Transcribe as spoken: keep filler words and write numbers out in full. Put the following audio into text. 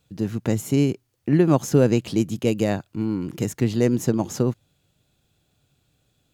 de vous passer le morceau avec Lady Gaga. Mmh, qu'est-ce que je l'aime ce morceau.